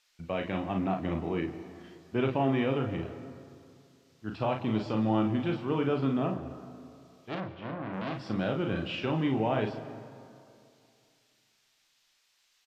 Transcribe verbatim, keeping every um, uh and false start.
By gum, I'm not going to believe. But if on the other hand, you're talking to someone who just really doesn't know, yeah, yeah, some evidence, show me why.